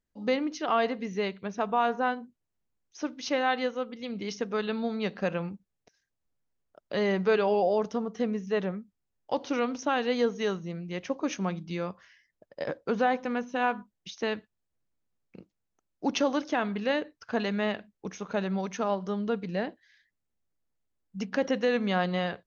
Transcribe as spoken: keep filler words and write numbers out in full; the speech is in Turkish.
Benim için ayrı bir zevk. Mesela bazen sırf bir şeyler yazabileyim diye işte böyle mum yakarım. Ee, böyle o ortamı temizlerim. Otururum sadece yazı yazayım diye. Çok hoşuma gidiyor. Ee, özellikle mesela işte uç alırken bile kaleme, uçlu kaleme uç aldığımda bile dikkat ederim yani.